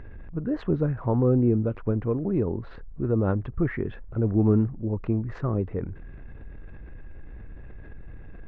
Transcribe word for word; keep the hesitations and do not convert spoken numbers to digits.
But this was a harmonium that went on wheels, with a man to push it, and a woman walking beside him.